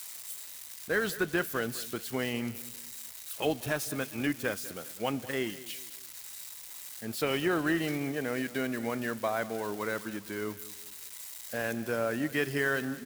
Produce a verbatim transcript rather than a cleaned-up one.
There's the difference between Old Testament and New Testament, one page. And so you're reading, you know, you're doing your one-year Bible or whatever you do, and uh, you get here and